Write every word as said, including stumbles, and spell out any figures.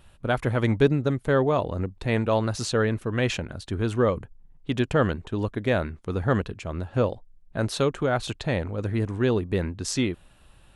but after having bidden them farewell and obtained all necessary information as to his road, he determined to look again for the hermitage on the hill, and so to ascertain whether he had really been deceived.